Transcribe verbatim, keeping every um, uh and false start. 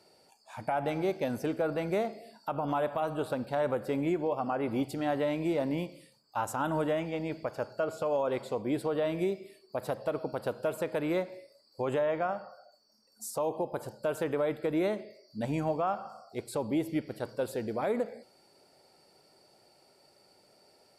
हटा देंगे, कैंसिल कर देंगे। अब हमारे पास जो संख्याएं बचेंगी वो हमारी रीच में आ जाएंगी, यानी आसान हो जाएंगी, यानी पचहत्तर, सौ और एक सौ बीस हो जाएंगी। पचहत्तर को पचहत्तर से करिए, हो जाएगा। सौ को पचहत्तर से डिवाइड करिए, नहीं होगा। एक सौ बीस भी पचहत्तर से डिवाइड